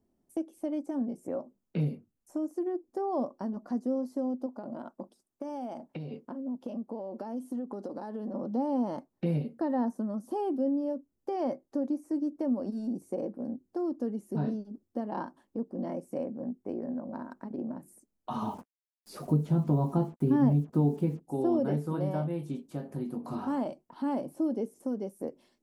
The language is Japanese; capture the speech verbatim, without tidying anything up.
積されちゃうんですよ。ええ、そうすると、あの過剰症とかが起きて、ええ、あの健康を害することがあるので、だええ、からその成分によって取りすぎてもいい成分と取りすはい。ぎたら良くない成分っていうのがあります。あ、そこちゃんと分かっていなはい、いと結構そうで内臓にダすね。メージいっちゃったりとか。はい、はい、そうです、そうです。